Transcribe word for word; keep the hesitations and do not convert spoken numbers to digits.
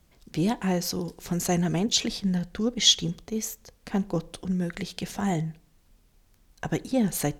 Wer also von seiner menschlichen Natur bestimmt ist, kann Gott unmöglich gefallen. Aber ihr seid